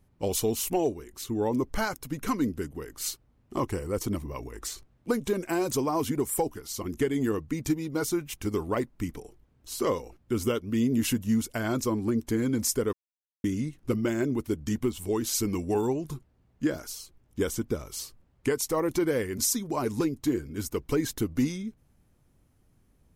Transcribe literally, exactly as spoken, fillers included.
Also small wigs who are on the path to becoming bigwigs. Okay, that's enough about wigs. LinkedIn Ads allows you to focus on getting your B two B message to the right people. So, does that mean you should use ads on LinkedIn instead of me, the man with the deepest voice in the world? Yes. Yes, it does. Get started today and see why LinkedIn is the place to be